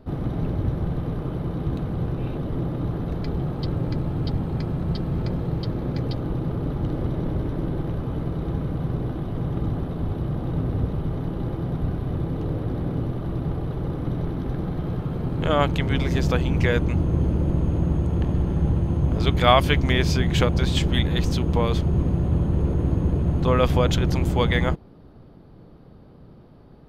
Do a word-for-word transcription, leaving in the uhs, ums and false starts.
Ja, gemütliches Dahingleiten. Also grafikmäßig schaut das Spiel echt super aus. Toller Fortschritt zum Vorgänger.